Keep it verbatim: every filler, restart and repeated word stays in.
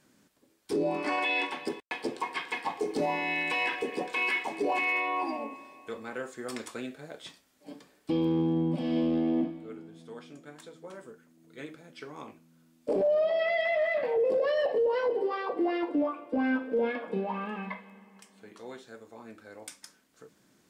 Don't matter if you're on the clean patch. Go to the distortion patches, whatever. Any patch you're on. So you always have a volume pedal. For